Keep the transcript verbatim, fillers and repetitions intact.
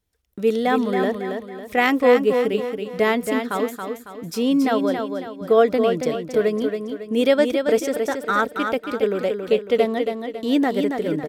Villa Muller, Frank O Gehry, dancing house, gene Nouvel, golden Angel തുടങ്ങി നിരവധി പ്രശസ്ത ആർക്കിടെക്റ്റുകളുടെ കെട്ടിടങ്ങൾ ഈ നഗരത്തിലുണ്ട്.